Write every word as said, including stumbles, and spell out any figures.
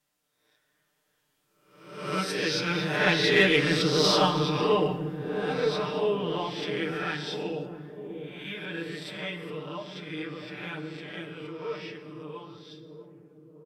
Thanksgiving into the Son's Law. There's a whole lot to give thanks for, even if it's painful not to be able to gather together to worship the Lord.